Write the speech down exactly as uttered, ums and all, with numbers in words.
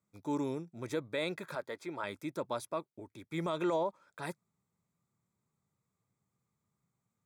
phone करून म्हज्या bank खात्याची म्हायती तपासपाक ओ टी पी मागलो काय